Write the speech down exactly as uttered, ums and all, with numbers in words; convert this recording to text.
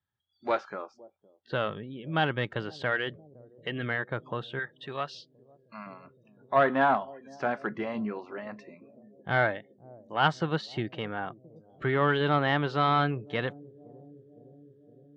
West Coast. So it might have been because it started in America closer to us. Mm. All right, now it's time for Daniel's ranting. All right, Last of Us two came out. Pre-ordered it on Amazon. Get it